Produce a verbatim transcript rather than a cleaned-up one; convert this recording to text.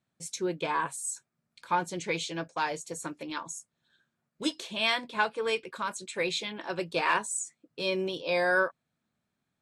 to a gas, concentration applies to something else. We can calculate the concentration of a gas in the air